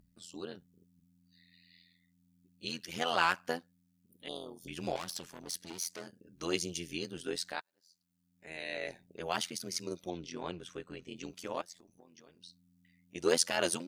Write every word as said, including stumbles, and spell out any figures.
censura. E relata, é, o vídeo mostra de forma explícita, dois indivíduos, dois caras. É, eu acho que eles estão em cima de um ponto de ônibus, foi o que eu entendi, um quiosque, um ponto de ônibus. E dois caras, um